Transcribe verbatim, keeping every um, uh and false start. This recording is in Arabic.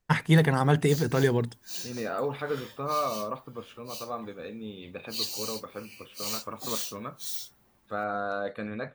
احكي لك انا عملت ايه في ايطاليا برضه. يعني اول حاجه زرتها رحت برشلونه طبعا، بما اني بحب الكوره وبحب برشلونه فرحت برشلونه. فكان هناك